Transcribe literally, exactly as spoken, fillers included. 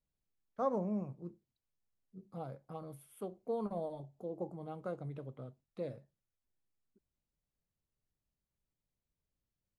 多分、うはい、あの、そこの広告も何回か見たことあって、